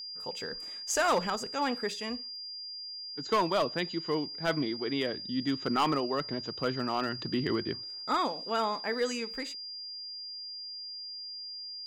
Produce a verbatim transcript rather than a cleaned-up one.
culture. So, how's it going, Christian? It's going well. Thank you for having me, Whitney. Uh, you do phenomenal work, and it's a pleasure and honor to be here with you. Oh, well, I really appreciate